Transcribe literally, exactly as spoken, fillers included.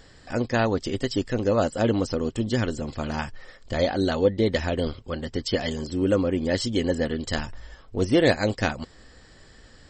Anka, wacce ita ce kan gaba tsarin masarautun jihar Zamfara, ta yi Allah wadda da harin, wanda ta ce a yanzu lamarin ya shige nazarinta. Wazirin Anka